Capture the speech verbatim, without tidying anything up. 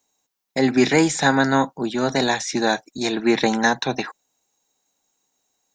El virrey Sámano huyó de la ciudad y el virreinato dejó.